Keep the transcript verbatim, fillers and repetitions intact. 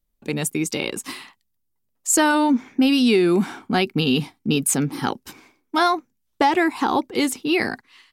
happiness these days. So maybe you, like me, need some help. Well, BetterHelp is here.